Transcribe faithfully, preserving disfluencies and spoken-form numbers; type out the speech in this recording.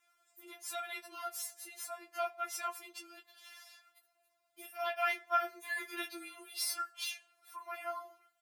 So many thoughts, since I got myself into it. If I, I, I'm very good at doing research for my own.